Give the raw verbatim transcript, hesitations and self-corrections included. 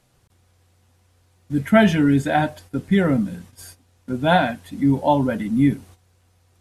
The treasure is at the Pyramids; that you already knew.